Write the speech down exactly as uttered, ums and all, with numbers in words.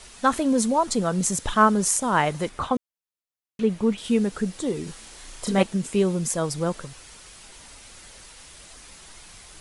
Nothing was wanting on Missus Palmer's side that constantly good humour could do to make them feel themselves welcome.